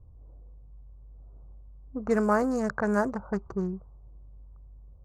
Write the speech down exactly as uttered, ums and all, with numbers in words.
германия канада хоккей